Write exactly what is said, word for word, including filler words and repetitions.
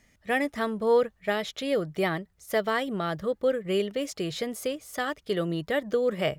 रणथंभौर राष्ट्रीय उद्यान Sawai Madhopur railway station से सात किलोमीटर दूर है।